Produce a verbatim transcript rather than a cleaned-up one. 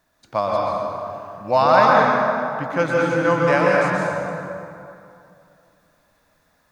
Pause. Why? Because there's no downside.